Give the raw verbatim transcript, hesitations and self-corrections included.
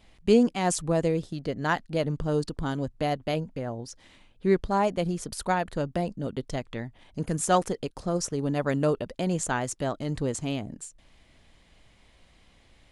Being asked whether he did not get imposed upon with bad bank bills, he replied that he subscribed to a banknote detector and consulted it closely whenever a note of any size fell into his hands.